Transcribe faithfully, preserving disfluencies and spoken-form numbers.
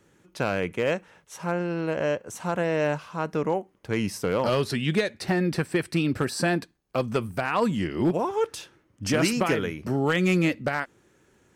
자에게 살해, 살해하도록 돼 있어요. Oh, so you get ten to fifteen percent of the value. What? Just Legally. By bringing it back.